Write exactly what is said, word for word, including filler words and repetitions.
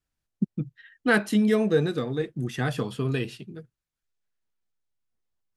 那金庸的那种类武侠小说类型的，